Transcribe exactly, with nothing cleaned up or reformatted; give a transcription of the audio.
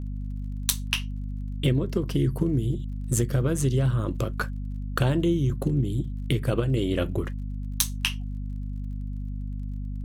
Emotoka ikumi zikaba ziri aha mpaka kandi eyiikumi ekaba neeyiragura.